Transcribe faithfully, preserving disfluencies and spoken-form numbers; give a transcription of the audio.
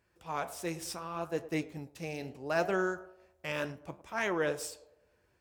pots, they saw that they contained leather and papyrus,